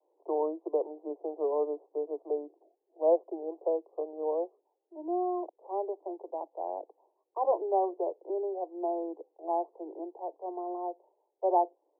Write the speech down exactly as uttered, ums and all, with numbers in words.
stories about musicians or artists that have made lasting impacts on your life? You know, trying to think about that. I don't know that any have made lasting impact on my life, but I